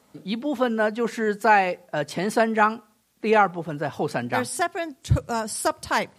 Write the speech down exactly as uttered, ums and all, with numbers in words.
一部分呢就是在呃前三章，第二部分在后三章。There's separate uh, subtype